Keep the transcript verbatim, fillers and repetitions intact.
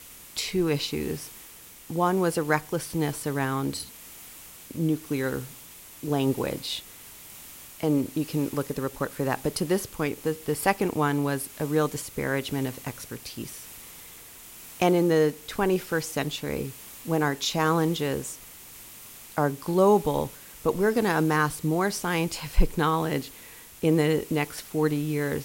two issues. One was a recklessness around nuclear language, and you can look at the report for that. But to this point, the, the second one was a real disparagement of expertise. And in the twenty-first century, when our challenges are global, but we're going to amass more scientific knowledge in the next forty years